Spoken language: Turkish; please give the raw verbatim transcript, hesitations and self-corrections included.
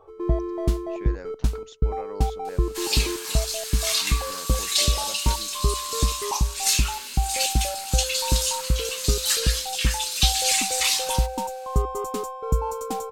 Şöyle takım sporları olsun veya futbol olsun. Yüzme, koşu, araçları.